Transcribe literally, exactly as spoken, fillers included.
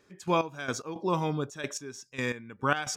Big twelve has Oklahoma, Texas, and Nebraska.